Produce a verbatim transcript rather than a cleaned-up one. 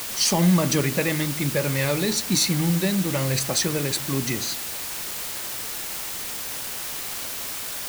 Són majoritàriament impermeables i s'inunden durant l'estació de les pluges.